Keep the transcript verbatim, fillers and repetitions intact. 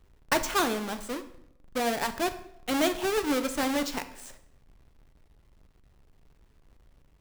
Italian lesson, the other echoed, and then came with me to sign my checks.